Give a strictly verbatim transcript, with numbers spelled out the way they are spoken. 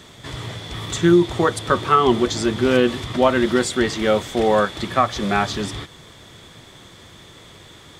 Two quarts per pound, which is a good water to grist ratio for decoction mashes.